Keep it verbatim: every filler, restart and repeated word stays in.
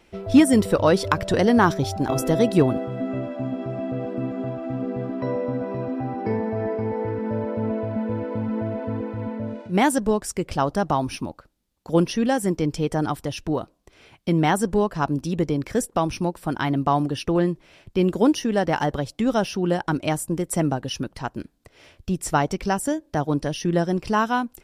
Hier sind für euch aktuelle Nachrichten aus der Region. Merseburgs geklauter Baumschmuck. Grundschüler sind den Tätern auf der Spur. In Merseburg haben Diebe den Christbaumschmuck von einem Baum gestohlen, den Grundschüler der Albrecht-Dürer-Schule am ersten Dezember geschmückt hatten. Die zweite Klasse, darunter Schülerin Clara,